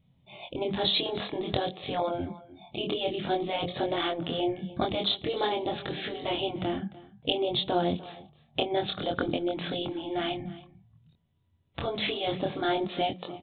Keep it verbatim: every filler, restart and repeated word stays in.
in den verschiedensten Situationen, die dir wie von selbst von der Hand gehen. Und jetzt spür mal in das Gefühl dahinter, in den Stolz, in das Glück und in den Frieden hinein. Punkt vier ist das Mindset.